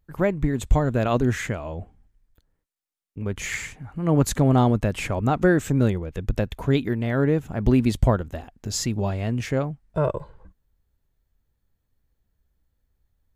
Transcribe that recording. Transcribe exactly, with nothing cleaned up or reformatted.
Redbeard's part of that other show, which I don't know what's going on with that show. I'm not very familiar with it, but that Create Your Narrative, I believe he's part of that, the C Y N show. Oh.